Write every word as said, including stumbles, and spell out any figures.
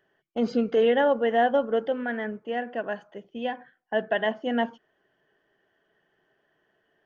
En su interior abovedado brota un manantial que abastecía al Palacio Nacional.